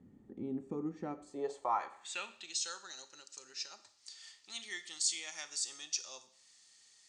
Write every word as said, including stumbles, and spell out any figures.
in Photoshop C S five. So to get started, we're going to open up Photoshop. And here you can see I have this image of